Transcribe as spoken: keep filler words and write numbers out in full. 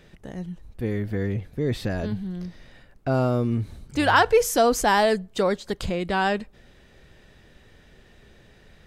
Then very, very, very sad. Mm-hmm. Um, Dude, I'd be so sad if George Takei died.